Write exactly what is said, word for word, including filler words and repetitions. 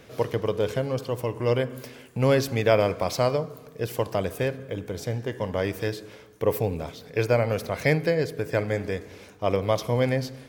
Porque proteger nuestro folclore no es mirar al pasado, es fortalecer el presente con raíces profundas. Es dar a nuestra gente, especialmente a los más jóvenes,